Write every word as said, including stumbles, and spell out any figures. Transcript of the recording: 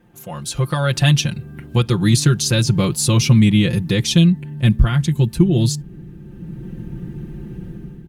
Platforms hook our attention, what the research says about social media addiction, and practical tools